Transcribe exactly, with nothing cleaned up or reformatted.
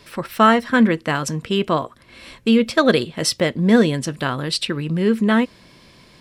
for five hundred thousand people. The utility has spent millions of dollars to remove nitrogen.